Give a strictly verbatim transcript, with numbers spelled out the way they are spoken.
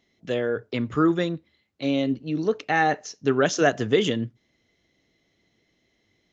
They're improving. And you look at the rest of that division,